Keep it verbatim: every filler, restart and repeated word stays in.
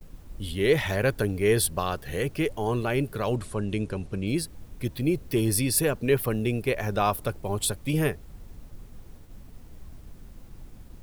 ये हैरत अंगेज बात है कि ऑनलाइन क्राउड फंडिंग कंपनीज कितनी तेजी से अपने फंडिंग के अहदाफ तक पहुंच सकती हैं।